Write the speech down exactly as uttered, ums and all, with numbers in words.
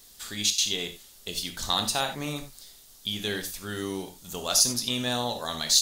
appreciate if you contact me either through the lessons email or on my